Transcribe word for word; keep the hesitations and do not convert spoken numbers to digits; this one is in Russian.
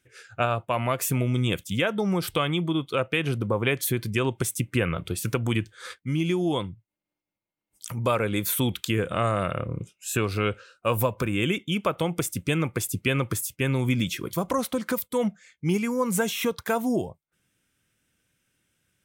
по максимуму нефти. Я думаю, что они будут, опять же, добавлять все это дело постепенно. То есть это будет миллион баррелей в сутки а, все же в апреле, и потом постепенно, постепенно, постепенно увеличивать. Вопрос только в том, миллион за счет кого?